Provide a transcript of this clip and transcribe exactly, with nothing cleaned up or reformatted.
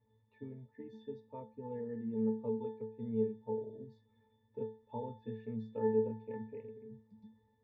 To increase his popularity in the public opinion polls, the politician started a campaign.